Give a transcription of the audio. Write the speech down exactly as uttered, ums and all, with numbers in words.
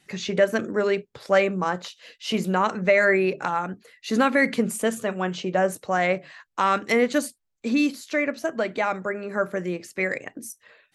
because she doesn't really play much. She's not very, um, she's not very consistent when she does play. Um, and it just, he straight up said, like, yeah, I'm bringing her for the experience.